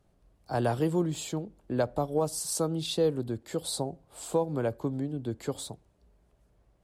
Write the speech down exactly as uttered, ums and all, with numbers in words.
À la Révolution, la paroisse Saint-Michel de Cursan forme la commune de Cursan.